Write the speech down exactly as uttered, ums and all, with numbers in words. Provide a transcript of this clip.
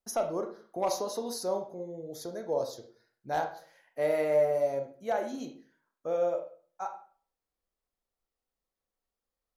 prestador com a sua solução, com o seu negócio, né? É, e aí, uh, a,